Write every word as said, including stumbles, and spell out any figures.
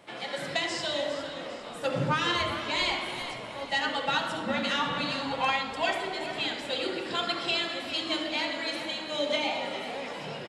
And the special surprise guest that I'm about to bring out for you are endorsing this camp, so you can come to camp and see him every single day.